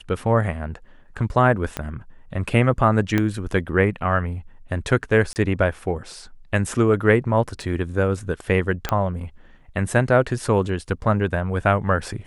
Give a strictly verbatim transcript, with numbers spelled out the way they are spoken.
beforehand, complied with them, and came upon the Jews with a great army, and took their city by force, and slew a great multitude of those that favored Ptolemy, and sent out his soldiers to plunder them without mercy.